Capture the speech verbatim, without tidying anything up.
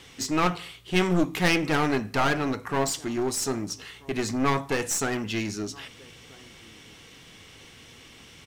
It's not him who came down and died on the cross for your sins. It is not that same Jesus.